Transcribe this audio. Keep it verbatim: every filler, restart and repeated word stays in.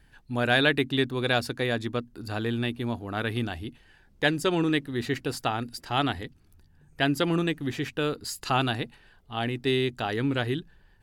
मरायला टेकलीत वगैरे असं काही अजिबात झालेलं नाही किंवा होणारही नाही. त्यांचं म्हणून एक विशिष्ट स्थान स्थान आहे त्यांचं म्हणून एक विशिष्ट स्थान आहे आणि ते कायम राहील.